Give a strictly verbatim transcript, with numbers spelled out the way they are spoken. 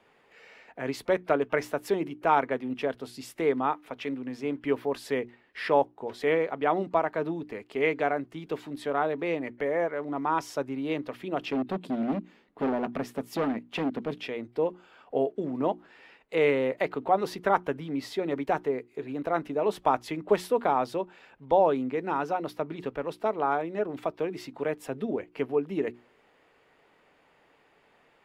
eh, rispetto alle prestazioni di targa di un certo sistema, facendo un esempio forse sciocco, se abbiamo un paracadute che è garantito funzionare bene per una massa di rientro fino a cento chili, quella è la prestazione cento per cento o uno, Eh, ecco, quando si tratta di missioni abitate rientranti dallo spazio, in questo caso Boeing e NASA hanno stabilito per lo Starliner un fattore di sicurezza due, che vuol dire